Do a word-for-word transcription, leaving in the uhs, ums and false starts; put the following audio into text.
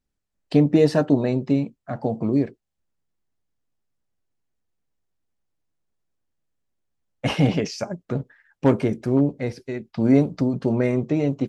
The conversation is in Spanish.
¿qué empieza tu mente a concluir? Exacto, porque tú, es, eh, tú iden- tu, tu mente identifica